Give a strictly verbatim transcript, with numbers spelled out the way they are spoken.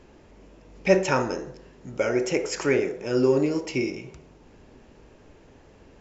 Peptamen Baritex Cream and Ionil T